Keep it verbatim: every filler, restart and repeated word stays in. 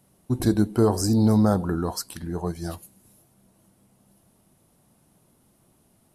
Tout est de peurs innommables lorsqu'il lui revient.